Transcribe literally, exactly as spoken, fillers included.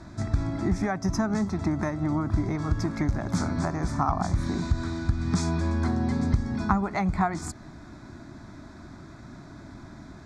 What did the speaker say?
If you are determined to do that, you would be able to do that. So that is how I see. I would encourage